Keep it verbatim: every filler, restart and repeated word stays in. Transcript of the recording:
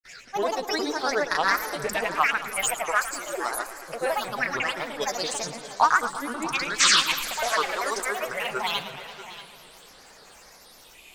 More than three hundred Alaskan dental practices across the U S, including the American regulation, offer free dental treatment for military and